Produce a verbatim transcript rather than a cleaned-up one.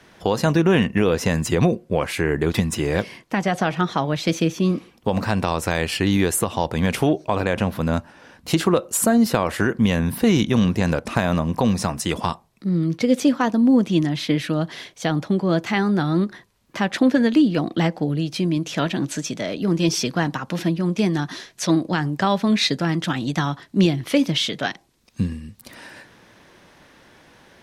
活相对论热线节目，我是刘俊杰。大家早上好，我是谢欣。我们看到在十一月四号本月初，澳大利亚政府呢提出了三小时免费用电的太阳能共享计划。嗯，这个计划的目的呢是说想通过太阳能它充分的利用来鼓励居民调整自己的用电习惯，把部分用电呢从晚高峰时段转移到免费的时段。嗯，